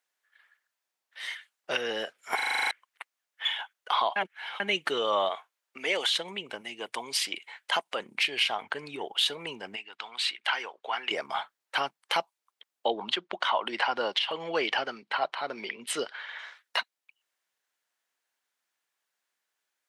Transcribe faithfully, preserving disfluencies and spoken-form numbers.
呃，好，那那个没有生命的那个东西，它本质上跟有生命的那个东西，它有关联吗？它它哦，我们就不考虑它的称谓，它的它它的名字，